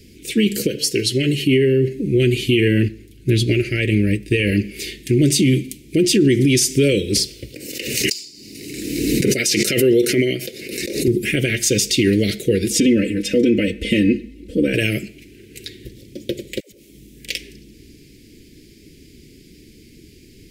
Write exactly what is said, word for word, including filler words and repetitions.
three clips. There's one here, one here, and there's one hiding right there. And once you once you release those, the plastic cover will come off. You'll have access to your lock core that's sitting right here. It's held in by a pin. Pull that out.